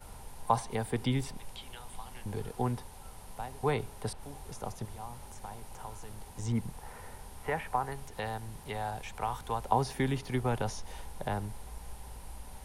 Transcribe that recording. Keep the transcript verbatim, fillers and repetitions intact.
was er für Deals mit China verhandeln würde. Und by the way, das Buch ist aus dem Jahr zweitausendsieben. Sehr spannend. Ähm, er sprach dort ausführlich darüber, dass ähm,